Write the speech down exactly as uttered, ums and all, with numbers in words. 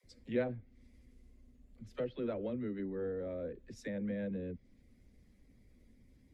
Yeah. Especially that one movie where uh, Sandman and